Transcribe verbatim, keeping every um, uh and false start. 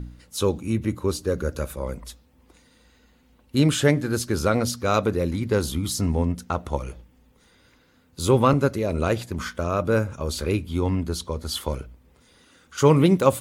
zog Ypicus, der Götterfreund. Ihm schenkte des Gesanges Gabe der Lieder süßen Mund Apoll. So wandert er an leichtem Stabe aus Regium des Gottes voll. Schon winkt auf